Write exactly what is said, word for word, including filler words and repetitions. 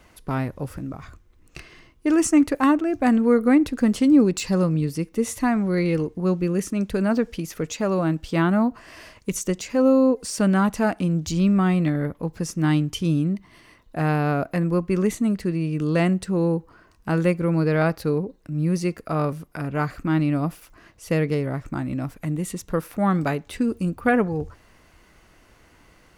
It's by Offenbach. You're listening to Adlib, and we're going to continue with cello music. This time we'll, we'll be listening to another piece for cello and piano. It's the Cello Sonata in G minor, opus nineteen, uh, and we'll be listening to the Lento Allegro Moderato music of uh, Rachmaninoff, Sergei Rachmaninoff, and this is performed by two incredible